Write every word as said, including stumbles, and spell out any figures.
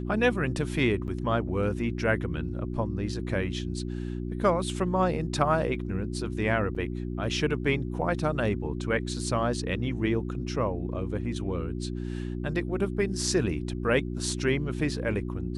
I never interfered with my worthy dragoman upon these occasions, because, from my entire ignorance of the Arabic, I should have been quite unable to exercise any real control over his words, and it would have been silly to break the stream of his eloquence